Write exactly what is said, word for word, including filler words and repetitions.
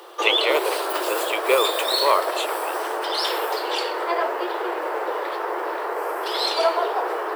Take care then, lest you go too far, Mister Man.